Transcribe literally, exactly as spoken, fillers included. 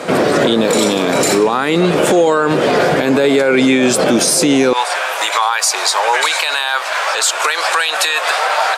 in a, in a line form, and they are used to seal devices. Or we can have a screen printed